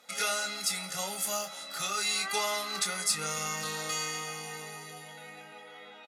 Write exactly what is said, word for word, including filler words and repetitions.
干净头发可以光着脚。